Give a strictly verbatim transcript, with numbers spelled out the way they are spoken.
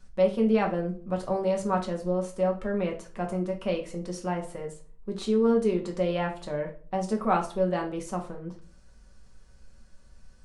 Bake in the oven, but only as much as will still permit cutting the cakes into slices, which you will do the day after, as the crust will then be softened.